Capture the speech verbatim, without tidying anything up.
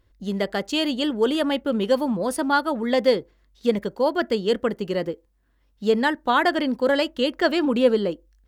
இந்த கச்சேரியில் ஒலியமைப்பு மிகவும் மோசமாக உள்ளது, எனக்கு கோபத்தை ஏற்படுத்துகிறது. என்னால் பாடகரின் குரலைக் கேட்கவே முடியவில்லை.